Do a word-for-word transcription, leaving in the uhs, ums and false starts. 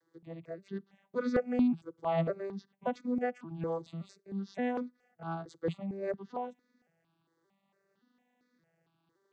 What does that mean for the plant? It means much more natural nuances in the sound, uh, especially in the amplifiers.